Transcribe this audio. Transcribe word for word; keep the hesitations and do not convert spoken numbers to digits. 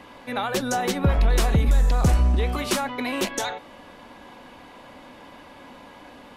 नाल लाई बैठा यारी बैठा जे कोई शक नहीं